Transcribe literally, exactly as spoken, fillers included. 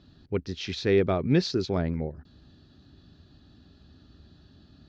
What did she say about Missus Langmore?